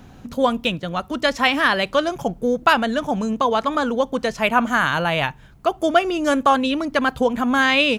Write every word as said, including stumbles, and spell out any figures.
ทวงเก่งจังวะกูจะใช้หาอะไรก็เรื่องของกูป่ะมันเรื่องของมึงป่ะวะต้องมารู้ว่ากูจะใช้ทำหาอะไรอ่ะก็กูไม่มีเงินตอนนี้มึงจะมาทวงทำไม